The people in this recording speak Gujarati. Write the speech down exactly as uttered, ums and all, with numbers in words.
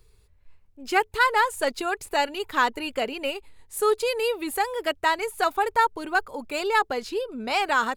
જથ્થાના સચોટ સ્તરની ખાતરી કરીને સૂચીની વિસંગતતાને સફળતાપૂર્વક ઉકેલ્યા પછી મેં રાહત